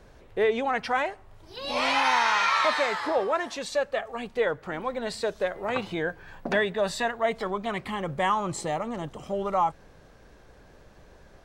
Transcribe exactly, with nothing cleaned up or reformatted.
Uh, you want to try it? Yeah. Okay, cool. Why don't you set that right there, Prim? We're going to set that right here. There you go. Set it right there. We're going to kind of balance that. I'm going to hold it off.